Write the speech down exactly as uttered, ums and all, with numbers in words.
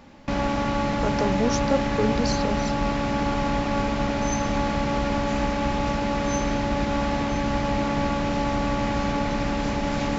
Потому что пылесос.